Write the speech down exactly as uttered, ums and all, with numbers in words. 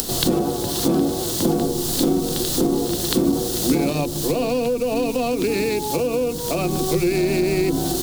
We are proud of our little country.